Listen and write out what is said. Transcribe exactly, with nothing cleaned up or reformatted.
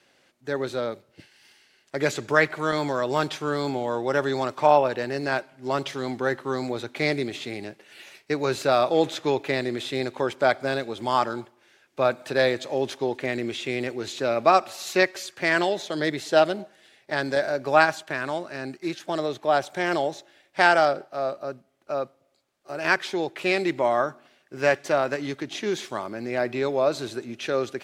there was a, I guess, a break room or a lunch room or whatever you want to call it. And in that lunch room, break room was a candy machine. It, it was an old school candy machine. Of course, back then it was modern, but today it's old school candy machine. It was uh, about six panels or maybe seven, and a glass panel. And each one of those glass panels had a, a, a, a an actual candy bar that uh, that you could choose from. And the idea was is that you chose the